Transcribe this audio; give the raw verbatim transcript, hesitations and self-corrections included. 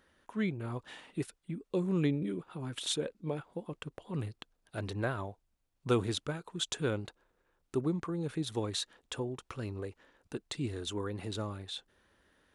Green now, if you only knew how I've set my heart upon it." And now, though his back was turned, the whimpering of his voice told plainly that tears were in his eyes.